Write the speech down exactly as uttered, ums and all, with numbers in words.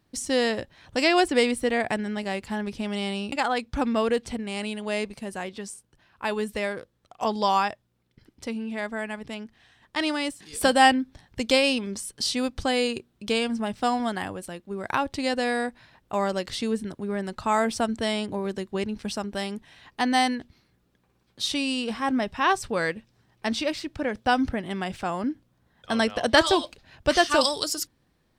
to like I was a babysitter, and then like I kind of became a nanny. I got like promoted to nanny in a way because I just I was there a lot taking care of her and everything. Anyways, yeah. So then the games, she would play games on my phone when I was like we were out together, or like she was in the, we were in the car or something, or we were like waiting for something, and then she had my password, and she actually put her thumbprint in my phone, and oh, like no. th- that's oh, okay, but that's how old was this?